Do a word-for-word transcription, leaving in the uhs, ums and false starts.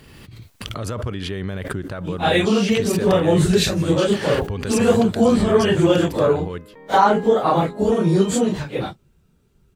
a zaporizsiai menekültáborban is kiszerelődik, pont ezt szeretném, hogy তার উপর আমার কোনো নিয়ন্ত্রণই থাকে না।